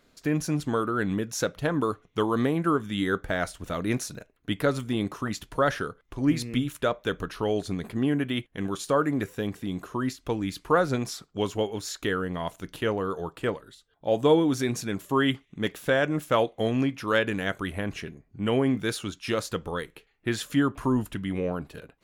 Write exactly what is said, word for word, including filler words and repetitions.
Stinson's murder in mid-September, the remainder of the year passed without incident. Because of the increased pressure, police mm-hmm. beefed up their patrols in the community and were starting to think the increased police presence was what was scaring off the killer or killers. Although it was incident-free, McFadden felt only dread and apprehension, knowing this was just a break. His fear proved to be warranted.